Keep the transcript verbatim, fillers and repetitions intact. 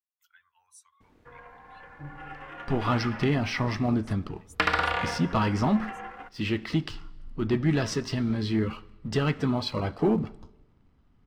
pour rajouter un changement de tempo. Ici, par exemple, si je clique au début de la septième mesure directement sur la courbe,